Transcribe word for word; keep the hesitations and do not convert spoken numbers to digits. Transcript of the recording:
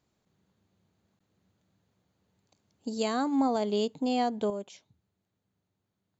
я малолетняя дочь